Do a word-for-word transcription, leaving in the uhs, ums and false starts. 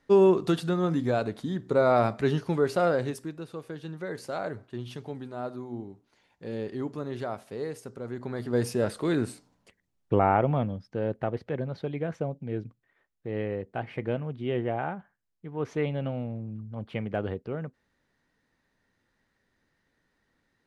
Tô, tô te dando uma ligada aqui pra, pra gente conversar a respeito da sua festa de aniversário, que a gente tinha combinado é, eu planejar a festa pra ver como é que vai ser as coisas. Claro, mano. Eu tava esperando a sua ligação mesmo. É, tá chegando o dia já e você ainda não, não tinha me dado retorno?